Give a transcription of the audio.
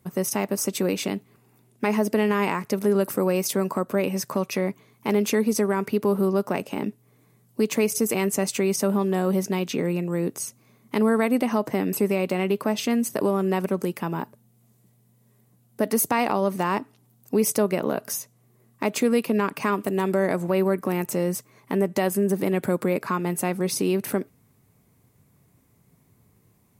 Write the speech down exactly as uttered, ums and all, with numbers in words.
with this type of situation. My husband and I actively look for ways to incorporate his culture and ensure he's around people who look like him. We traced his ancestry so he'll know his Nigerian roots, and we're ready to help him through the identity questions that will inevitably come up. But despite all of that, we still get looks. I truly cannot count the number of wayward glances and the dozens of inappropriate comments I've received from